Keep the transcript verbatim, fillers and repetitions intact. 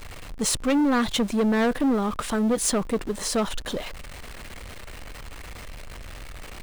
The spring latch of the American lock found its socket with a soft click.